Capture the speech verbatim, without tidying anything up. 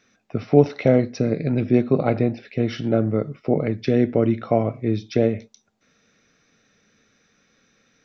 The fourth character in the vehicle identification number for a J-body car is J.